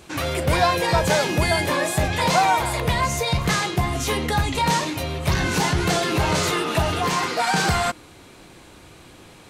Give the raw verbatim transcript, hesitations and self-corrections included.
모양이가처럼 모양이.